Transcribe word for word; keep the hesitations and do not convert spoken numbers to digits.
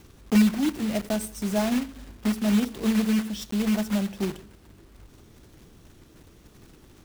Um gut in etwas zu sein, muss man nicht unbedingt verstehen, was man tut.